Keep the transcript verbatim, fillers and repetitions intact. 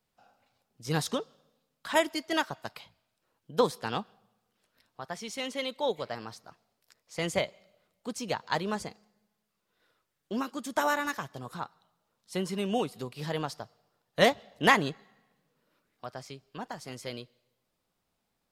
ジナス君、帰るって言ってなかったっけ？どうしたの？私、先生にこう答えました。先生、口がありません。うまく伝わらなかったのか、先生にもう一度聞かれました。え？何？私、また先生に、